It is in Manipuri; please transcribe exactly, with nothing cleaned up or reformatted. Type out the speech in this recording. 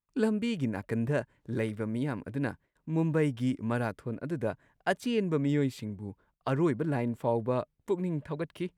ꯂꯝꯕꯤꯒꯤ ꯅꯥꯀꯟꯗ ꯂꯩꯕ ꯃꯤꯌꯥꯝ ꯑꯗꯨꯅ ꯃꯨꯝꯕꯥꯏꯒꯤ ꯃꯔꯥꯊꯣꯟ ꯑꯗꯨꯗ ꯑꯆꯦꯟꯕ ꯃꯤꯑꯣꯏꯁꯤꯡꯕꯨ ꯑꯔꯣꯏꯕ ꯂꯥꯏꯟ ꯐꯥꯎꯕ ꯄꯨꯛꯅꯤꯡ ꯊꯧꯒꯠꯈꯤ ꯫